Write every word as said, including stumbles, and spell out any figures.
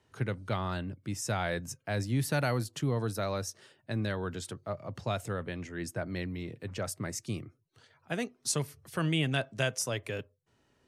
could have gone besides, as you said, I was too overzealous and there were just a, a plethora of injuries that made me adjust my scheme. I think so f- for me, and that that's like a